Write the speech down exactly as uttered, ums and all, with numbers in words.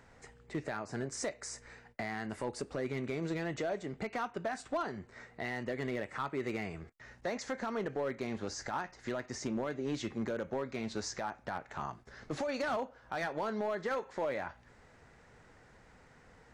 two thousand six. And the folks at Play Again Games are going to judge and pick out the best one. And they're going to get a copy of the game. Thanks for coming to Board Games with Scott. If you'd like to see more of these, you can go to board games with scott dot com. Before you go, I got one more joke for you.